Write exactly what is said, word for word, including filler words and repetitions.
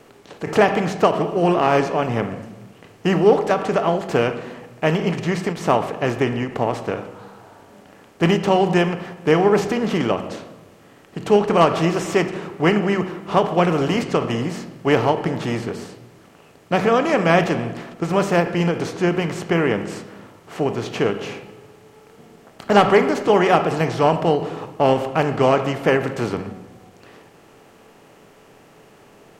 The clapping stopped with all eyes on him. He walked up to the altar and he introduced himself as their new pastor. Then he told them they were a stingy lot. He talked about how Jesus said, when we help one of the least of these, we're helping Jesus. And I can only imagine this must have been a disturbing experience for this church. And I bring the story up as an example of ungodly favoritism.